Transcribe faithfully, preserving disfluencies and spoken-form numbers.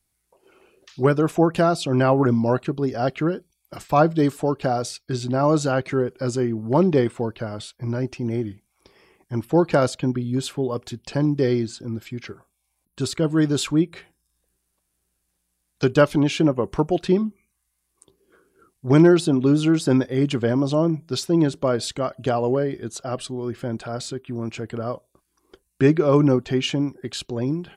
Weather forecasts are now remarkably accurate. A five-day forecast is now as accurate as a one-day forecast in nineteen eighty, and forecasts can be useful up to ten days in the future. Discovery this week: the definition of a purple team. Winners and Losers in the Age of Amazon. This thing is by Scott Galloway. It's absolutely fantastic. You want to check it out. Big O Notation Explained.